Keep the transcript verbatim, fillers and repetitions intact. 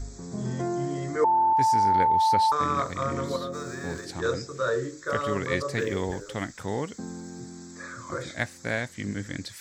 E, e meu... This is a little sus thing ah, that I use all the time. Effectively all it is, take your tonic chord, F there if you move it into